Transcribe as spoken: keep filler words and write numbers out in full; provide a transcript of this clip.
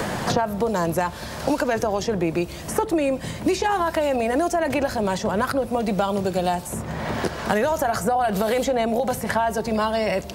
עכשיו בוננזה, הוא מקבל את הראש של ביבי, סותמים, נשאר רק הימין. אני רוצה להגיד לכם משהו, אנחנו אתמול דיברנו בגלץ. אני לא רוצה לחזור על הדברים שנאמרו בשיחה הזאת עם הרי...